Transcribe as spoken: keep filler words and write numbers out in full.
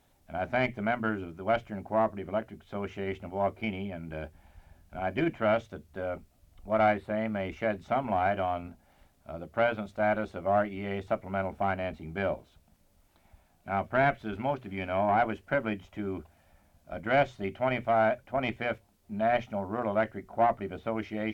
And I thank the members of the Western Cooperative Electric Association of Waukeeny, and, uh, and I do trust that uh, what I say may shed some light on uh, the present status of R E A supplemental financing bills. Now, perhaps as most of you know, I was privileged to address the twenty-fifth National Rural Electric Cooperative Association